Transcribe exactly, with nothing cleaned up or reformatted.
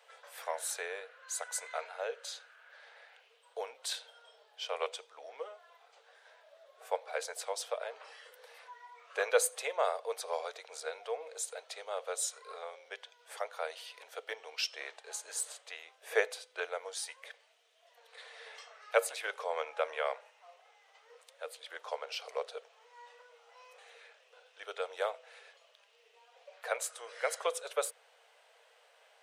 Francais Sachsen-Anhalt und Charlotte Blume vom Peisnitzhausverein. Denn das Thema unserer heutigen Sendung ist ein Thema, was äh, mit Frankreich in Verbindung steht. Es ist die Fête de la Musique. Herzlich willkommen, Damien. Herzlich willkommen, Charlotte. Lieber Damien, kannst du ganz kurz etwas